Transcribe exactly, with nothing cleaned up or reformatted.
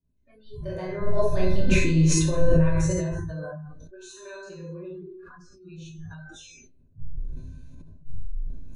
Beneath the venerable flanking trees toward the Maxidef Villa, which surmounted a wooded continuation of the street.